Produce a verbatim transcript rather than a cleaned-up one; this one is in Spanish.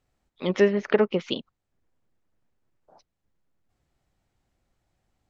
Entonces creo que sí.